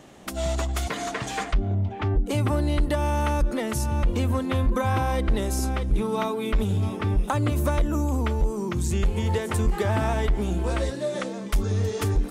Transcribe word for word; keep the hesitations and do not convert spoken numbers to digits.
Even in darkness, even in brightness, you are with me. And if I lose, it be there to guide me.